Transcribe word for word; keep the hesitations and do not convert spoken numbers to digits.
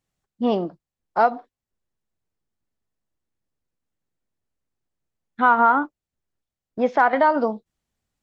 हींग। अब। हाँ हाँ, ये सारे डाल दूं?